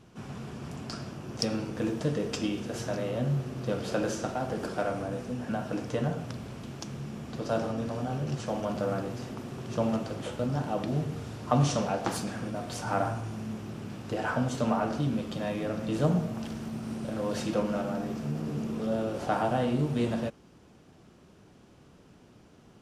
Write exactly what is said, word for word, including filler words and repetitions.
تم كلتا دقي تسريان تم ثلاث ساعات دقيقة مالتي احنا خلتنا توتال هني نونا شو منطقة مالتي شو منطقة سكنا أبو خمس ساعات تسمح من بسهرة دير خمس ساعات مكينا غير بيزم وسيدمنا مالتي سهرة يو بين